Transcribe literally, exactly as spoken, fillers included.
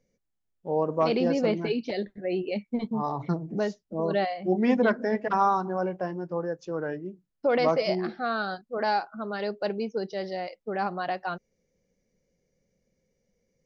और मेरी बाकी भी असल में। वैसे ही चल रही है। हाँ बस हो तो रहा उम्मीद है। रखते हैं कि हाँ आने वाले टाइम में थोड़ी अच्छी हो जाएगी। थोड़े से, बाकी हाँ, थोड़ा हमारे ऊपर भी सोचा जाए, थोड़ा हमारा काम